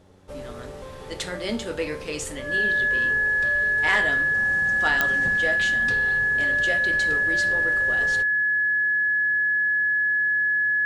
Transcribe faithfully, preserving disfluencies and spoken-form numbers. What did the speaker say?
you know, that turned into a bigger case than it needed to be. Adam filed an objection and objected to a reasonable request.